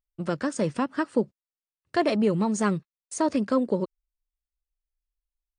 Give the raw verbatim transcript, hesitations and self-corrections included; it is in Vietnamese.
và các giải pháp khắc phục. Các đại biểu mong rằng sau thành công của hội